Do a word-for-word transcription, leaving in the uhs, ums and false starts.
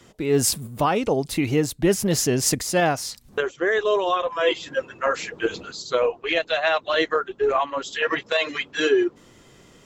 is vital to his business's success. There's very little automation in the nursery business, so we have to have labor to do almost everything we do.